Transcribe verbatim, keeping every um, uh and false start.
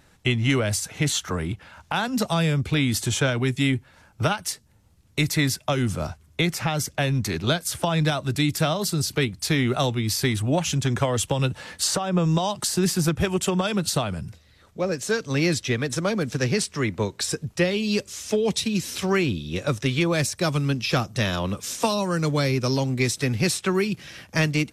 in U S history. And I am pleased to share with you that it is over. It has ended. Let's find out the details and speak to L B C's Washington correspondent, Simon Marks. This is a pivotal moment, Simon. Well, it certainly is, Jim. It's a moment for the history books. Day forty-three of the U S government shutdown, far and away the longest in history, and it